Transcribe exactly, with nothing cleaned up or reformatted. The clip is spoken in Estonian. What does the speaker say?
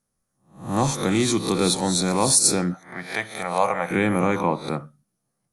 Nahka niisutades on see lastsem, kuid tekkinud arme kreeme ei kaota.